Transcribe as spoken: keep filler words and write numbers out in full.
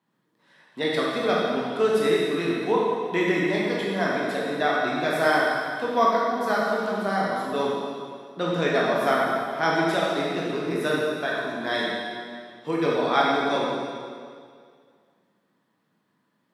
Nhanh chóng thiết lập một cơ chế của Liên Hợp Quốc để đẩy nhanh các chuyến hàng viện trợ nhân đạo đến Gaza thông qua các quốc gia không tham gia vào xung đột, đồng thời đảm bảo rằng hàng viện trợ đến được với người dân tại khu vực này. Hội đồng Bảo an yêu cầu